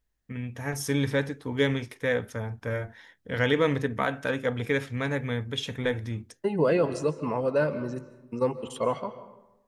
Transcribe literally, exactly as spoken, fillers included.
من امتحان السنين اللي فاتت وجاي من الكتاب، فانت غالبا بتبقى عدت عليك قبل كده في المنهج، ما يبقاش شكلها جديد. ايوه ايوه بالظبط، ما هو ده ميزه نظامكم الصراحه.